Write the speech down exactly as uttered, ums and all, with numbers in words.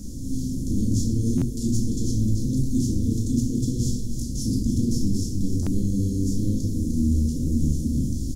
Teníamos a ver quins cotxes han entrat i sobretot quins cotxes sospitosos de poder fer alguna pregunta.